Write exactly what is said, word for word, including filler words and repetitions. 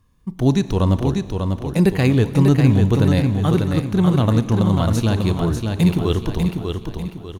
പൊതി തുറന്ന പൊതി തുറന്നപ്പോൾ എന്റെ കയ്യിൽ എത്തുന്നതിന് മുമ്പ് തന്നെ അതിൽ കൃത്രിമം നടന്നിട്ടുണ്ടെന്ന് മനസ്സിലാക്കിയപ്പോൾ എനിക്ക് വെറുപ്പ് തോന്നി വെറുപ്പ് തോന്നി